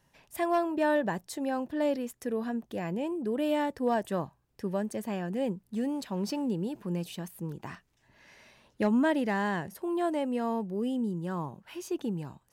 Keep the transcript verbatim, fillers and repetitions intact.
상황별 맞춤형 플레이리스트로 함께하는 노래야 도와줘. 두 번째 사연은 윤정식님이 보내주셨습니다. 연말이라 송년회며 모임이며 회식이며